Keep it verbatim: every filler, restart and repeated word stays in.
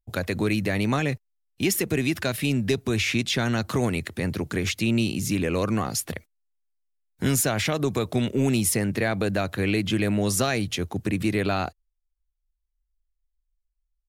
categorii de animale este privit ca fiind depășit și anacronic pentru creștinii zilelor noastre. Însă așa după cum unii se întreabă dacă legile mozaice cu privire la